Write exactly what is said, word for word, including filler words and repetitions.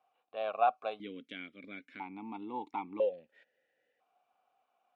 ได้รับประโยชน์จากราคาน้ำมันโลกต่ำลง